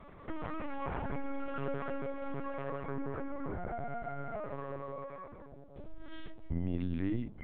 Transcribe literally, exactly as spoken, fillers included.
Milli